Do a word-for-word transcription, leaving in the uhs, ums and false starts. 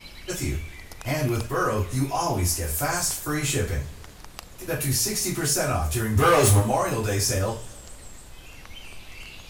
with you. And with Burrow, you always get fast, free shipping. Get up to sixty percent off during Burrow's Memorial Day sale